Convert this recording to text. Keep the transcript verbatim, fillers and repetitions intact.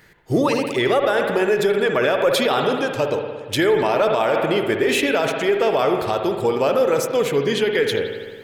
હું એક એવા બેંક મેનેજરને મળ્યા પછી આનંદિત હતો, જેઓ મારા બાળકની વિદેશી રાષ્ટ્રીયતાવાળું ખાતું ખોલવાનો રસ્તો શોધી શકે છે.